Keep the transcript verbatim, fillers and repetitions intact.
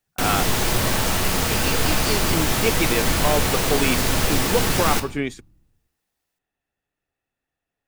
uh, it, it is indicative of the police to look for opportunities to